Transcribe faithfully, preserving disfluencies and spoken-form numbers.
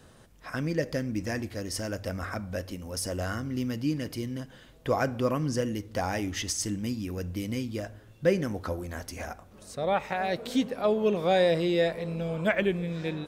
حاملة بذلك رسالة محبة وسلام لمدينة تعد رمزا للتعايش السلمي والديني بين مكوناتها. صراحة أكيد أول غاية هي أنه نعلن